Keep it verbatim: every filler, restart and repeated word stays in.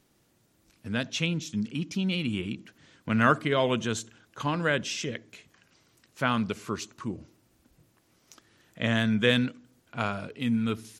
And that changed in eighteen eighty-eight when archaeologist Konrad Schick found the first pool. And then uh, in the